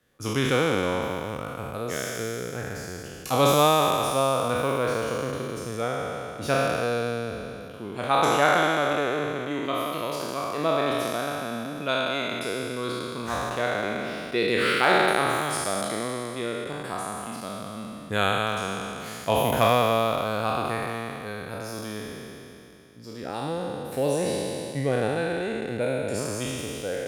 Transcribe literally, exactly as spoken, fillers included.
So wie. Ja, das, äh, aber es war, es war ein erfolgreiches Shopping, muss ich sagen. Ich habe cool. Herr Pape Kerkeling wieder irgendeine Biografie rausgebracht. Immer wenn ich zu Weihnachten in den Buchladen gehe und irgendein neues Buch von Pape Kerkeling, der, der schreibt am Fließband, genau wie wir Podcast am Fließband machen. Ja, also auf dem Cover äh, Pape Kerkeling hat so die, so die Arme vor sich übereinander gelegt und dann das Gesicht so